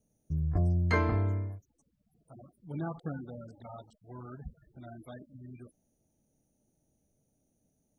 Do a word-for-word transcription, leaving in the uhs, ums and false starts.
We'll now turn to God's Word, and I invite you to